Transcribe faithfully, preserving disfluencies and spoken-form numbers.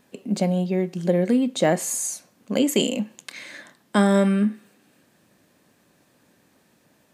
Jenny, you're literally just lazy. Um,